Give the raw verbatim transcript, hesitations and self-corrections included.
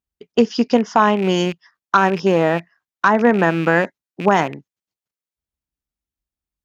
If you can find me, I'm here. I remember when.